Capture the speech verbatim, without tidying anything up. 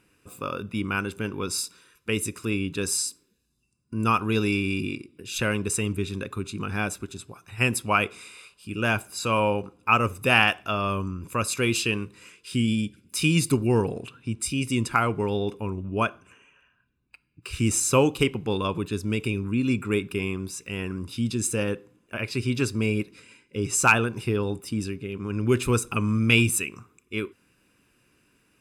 Uh, the management was basically just not really sharing the same vision that Kojima has, which is why, hence why he left. So out of that um, frustration, he teased the world. He teased the entire world on what he's so capable of, which is making really great games. And he just said, actually, he just made a Silent Hill teaser game, which was amazing. It